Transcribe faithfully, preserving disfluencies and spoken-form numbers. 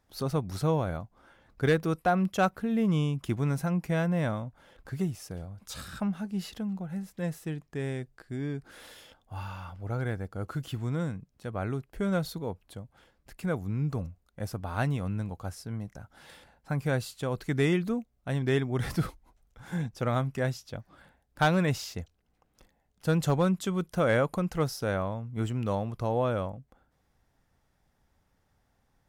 없어서 무서워요. 그래도 땀 쫙 흘리니 기분은 상쾌하네요. 그게 있어요. 참 하기 싫은 걸 해냈을 때 그, 와, 뭐라 그래야 될까요? 그 기분은 진짜 말로 표현할 수가 없죠. 특히나 운동에서 많이 얻는 것 같습니다. 상쾌하시죠? 어떻게 내일도? 아니면 내일 모레도 저랑 함께 하시죠. 강은혜 씨. 전 저번 주부터 에어컨 틀었어요. 요즘 너무 더워요.